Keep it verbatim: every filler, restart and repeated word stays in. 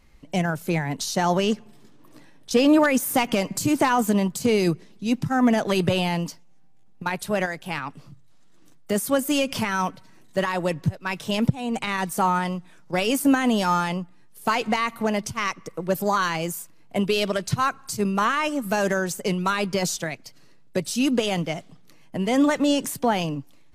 interference, shall we? January second, two thousand two, you permanently banned my Twitter account. This was the account that I would put my campaign ads on, raise money on, fight back when attacked with lies, and be able to talk to my voters in my district. But you banned it. And then let me explain.